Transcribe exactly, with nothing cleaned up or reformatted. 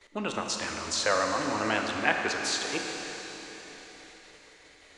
One does not stand on ceremony when a man's neck is at stake.